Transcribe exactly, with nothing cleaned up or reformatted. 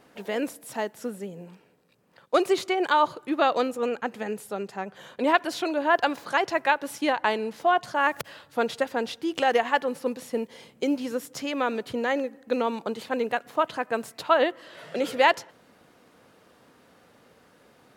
Adventszeit zu sehen. Und sie stehen auch über unseren Adventssonntagen. Und ihr habt es schon gehört, am Freitag gab es hier einen Vortrag von Stefan Stiegler, der hat uns so ein bisschen in dieses Thema mit hineingenommen und ich fand den Vortrag ganz toll. Und ich werde